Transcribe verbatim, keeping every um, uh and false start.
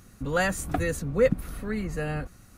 Bless this whip freezer